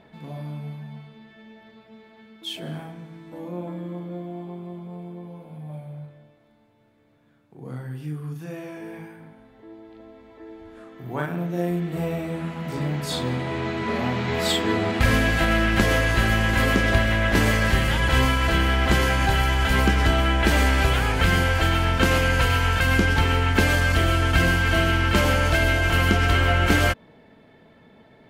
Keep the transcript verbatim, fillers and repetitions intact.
Were you there when they nailed into one tree?